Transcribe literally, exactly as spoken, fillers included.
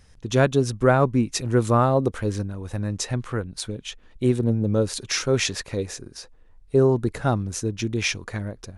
The judges browbeat and reviled the prisoner with an intemperance which, even in the most atrocious cases, ill becomes the judicial character.